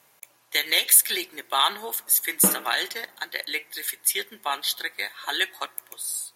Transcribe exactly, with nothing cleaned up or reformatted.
Der nächstgelegene Bahnhof ist Finsterwalde an der elektrifizierten Bahnstrecke Halle–Cottbus.